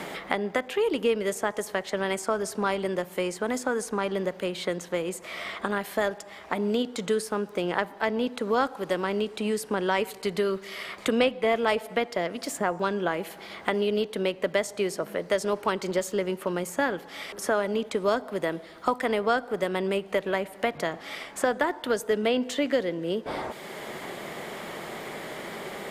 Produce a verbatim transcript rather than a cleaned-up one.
And that really gave me the satisfaction when I saw the smile in the face, when I saw the smile in the patient's face, and I felt I need to do something. I, I need to work with them. I need to use my life to do, to make their life better. We just have one life, and you need to make the best use of it. There's no point in just living for myself. So I need to work with them. How can I work with them and make their life better? So that was the main trigger in me.